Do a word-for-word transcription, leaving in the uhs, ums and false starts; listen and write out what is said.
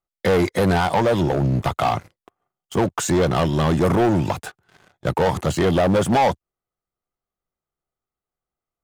Ei enää ole luntakaan. Suksien alla on jo rullat, ja kohta siellä on myös moottori.